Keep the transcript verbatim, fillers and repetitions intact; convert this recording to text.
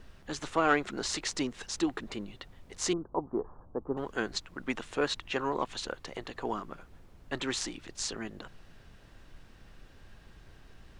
As the firing from the sixteenth still continued, it seemed obvious that General Ernst would be the first general officer to enter Coamo and to receive its surrender.